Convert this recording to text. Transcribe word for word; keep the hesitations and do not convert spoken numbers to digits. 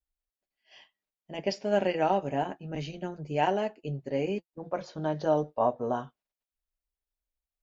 En aquesta darrera obra imagina un diàleg entre ell i un personatge del poble.